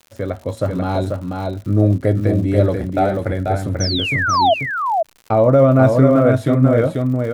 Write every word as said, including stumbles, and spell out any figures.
hacía las cosas mal, las cosas mal, nunca entendía nunca lo que estaba enfrente de sus narices. Ahora van a hacer una versión nueva